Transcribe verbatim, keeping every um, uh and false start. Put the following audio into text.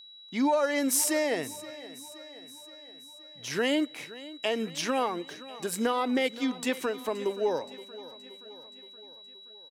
You are in sin. Drink and drunk does not make you different from the world.